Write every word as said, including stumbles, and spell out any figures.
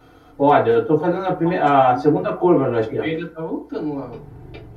Olha, eu tô fazendo a prime a segunda curva já aqui, ó. Ele tá voltando lá.